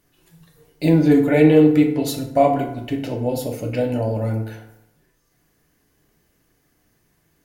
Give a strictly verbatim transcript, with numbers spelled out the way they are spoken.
In the Ukrainian People's Republic the title was of a general rank.